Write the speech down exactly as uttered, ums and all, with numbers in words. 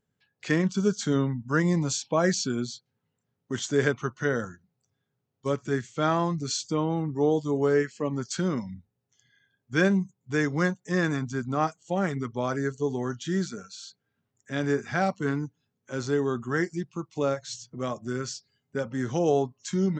came to the tomb, bringing the spices which they had prepared. But they found the stone rolled away from the tomb. Then they went in and did not find the body of the Lord Jesus. And it happened, as they were greatly perplexed about this, that behold, two